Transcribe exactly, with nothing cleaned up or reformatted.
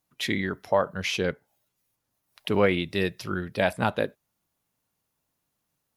to your partnership the way you did through death. Not that